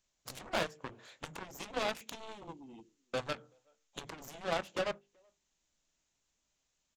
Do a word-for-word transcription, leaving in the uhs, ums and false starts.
Demais, pô. Inclusive, eu acho que. Inclusive, eu acho que ela